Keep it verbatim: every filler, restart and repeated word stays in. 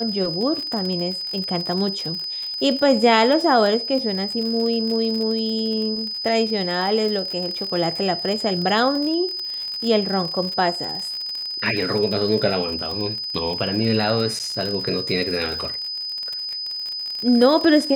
yogur también es, encanta mucho. Y pues ya los sabores que son así muy, muy, muy tradicionales, lo que es el chocolate, la fresa, el brownie y el ron con pasas. Ay, el roco pasado nunca lo he aguantado, ¿no? No, para mí el helado es algo que no tiene que tener alcohol. No, pero es que